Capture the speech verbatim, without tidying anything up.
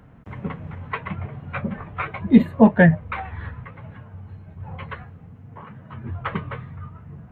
It's ok.